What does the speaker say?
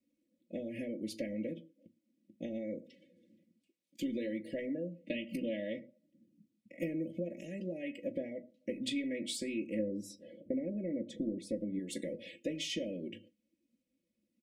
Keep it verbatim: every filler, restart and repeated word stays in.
uh, how it was founded, uh, through Larry Kramer. Thank you, Larry. And what I like about G M H C is, when I went on a tour several years ago, they showed